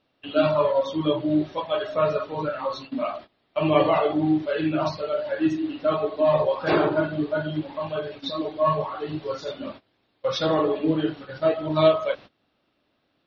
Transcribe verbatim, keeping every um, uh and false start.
الله ورسوله فقد فاز فوزا عظيما. أما بعد فإن أصدق الحديث كتاب الله وخير الهدي هدي محمد صلى الله عليه وسلم وشر الأمور محدثاتها